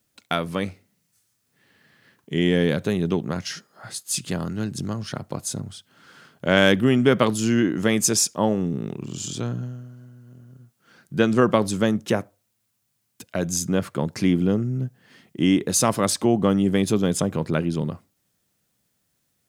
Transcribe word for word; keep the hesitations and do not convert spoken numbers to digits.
à vingt. Et euh, attends, il y a d'autres matchs. C'est qu'il y en a le dimanche, ça n'a pas de sens. Euh, Green Bay a perdu vingt-six à onze. Denver a perdu vingt-quatre à dix-neuf contre Cleveland. Et San Francisco a gagné vingt-huit à vingt-cinq contre l'Arizona.